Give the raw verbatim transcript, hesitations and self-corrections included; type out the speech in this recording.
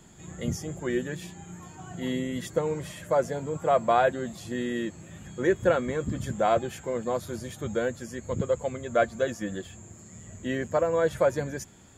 em cinco ilhas e estamos fazendo um trabalho de letramento de dados com os nossos estudantes e com toda a comunidade das ilhas. E para nós fazermos esse